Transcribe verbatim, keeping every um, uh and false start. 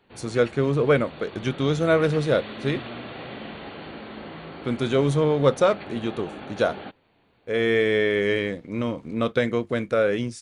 Social que uso, bueno, pe- YouTube es una red social, ¿sí? Entonces yo uso WhatsApp y YouTube y ya. Eh, no, no tengo cuenta de Instagram.